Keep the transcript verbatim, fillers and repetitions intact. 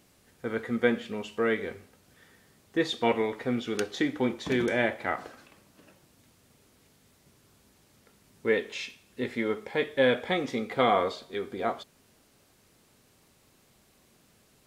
of a conventional spray gun. This model comes with a two point two air cap, which if you were pa uh, painting cars, it would be absolutely